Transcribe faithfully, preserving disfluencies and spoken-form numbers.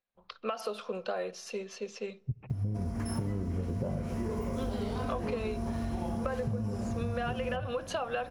Masos juntáis, sí, sí, sí. Sí, es verdad. Ok, vale, pues me ha alegrado mucho hablar